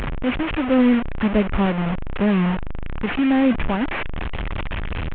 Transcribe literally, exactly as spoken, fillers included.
Yes, Mister Blaine, I beg pardon, Blaine, was he married twice?